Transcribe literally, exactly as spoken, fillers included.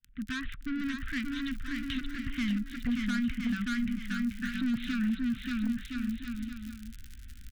The Basque woman approached the pen, and signed herself, and signed herself, and signed herself.